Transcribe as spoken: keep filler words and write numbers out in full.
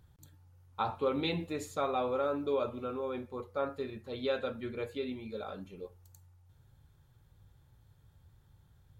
Attualmente sta lavorando ad una nuova importante e dettagliata biografia di Michelangelo.